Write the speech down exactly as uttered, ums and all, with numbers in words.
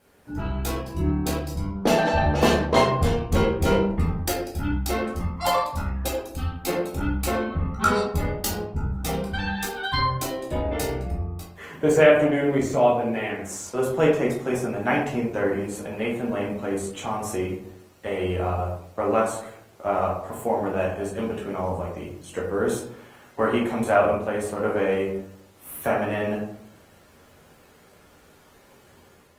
This afternoon we saw The Nance. This play takes place in the nineteen thirties, and Nathan Lane plays Chauncey, a uh, burlesque uh, performer that is in between all of like the strippers, where he comes out and plays sort of a feminine,